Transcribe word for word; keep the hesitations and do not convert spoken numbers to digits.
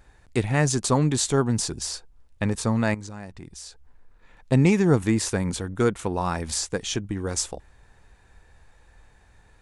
It has its own disturbances and its own anxieties, and neither of these things are good for lives that should be restful.